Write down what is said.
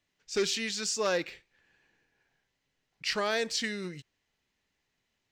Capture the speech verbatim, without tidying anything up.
So she's just like trying to